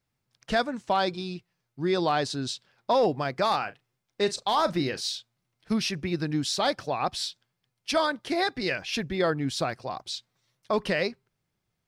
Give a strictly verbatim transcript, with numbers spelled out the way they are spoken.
Kevin Feige realizes, oh my God, it's obvious who should be the new Cyclops. John Campea should be our new Cyclops. Okay.